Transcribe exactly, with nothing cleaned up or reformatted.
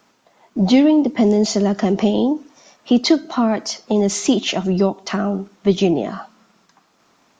During the Peninsula Campaign, he took part in the Siege of Yorktown, Virginia.